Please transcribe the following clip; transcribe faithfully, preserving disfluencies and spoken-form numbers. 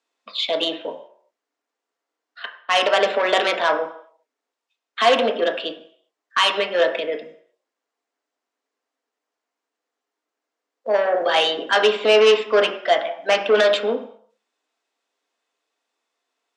शरीफो, hide वाले folder में था वो। हाइड में क्यों रखी हाइड में क्यों रखे थे तुम? ओ भाई, अब इसमें भी इसको दिक्कत है, मैं क्यों ना छू?